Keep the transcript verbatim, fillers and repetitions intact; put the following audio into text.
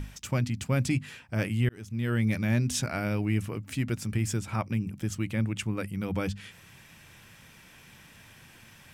twenty twenty uh, year is nearing an end. Uh, we have a few bits and pieces happening this weekend, which we'll let you know about